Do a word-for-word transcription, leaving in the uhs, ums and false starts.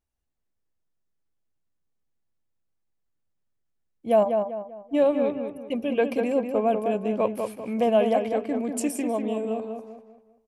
Ya, yo mm, siempre lo he querido probar, pero digo, me daría creo que muchísimo miedo.